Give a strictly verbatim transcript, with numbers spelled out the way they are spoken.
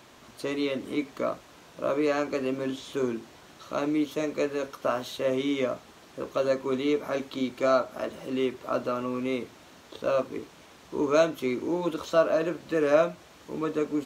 ثانيا إكا، رابعا كنعمل السول، خامسا كنقطع الشهية تبقى تاكليه بحال كيكا بحال الحليب بحال دانوني صافي وفهمتي وتخسر ألف درهم وما تاكلش